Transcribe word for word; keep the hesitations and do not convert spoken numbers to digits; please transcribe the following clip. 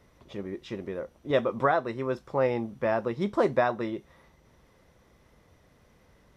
shouldn't be, shouldn't be there. Yeah, but Bradley, he was playing badly. He played badly.